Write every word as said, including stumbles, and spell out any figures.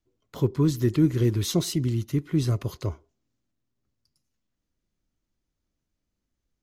propose des degrés de sensibilité plus importants.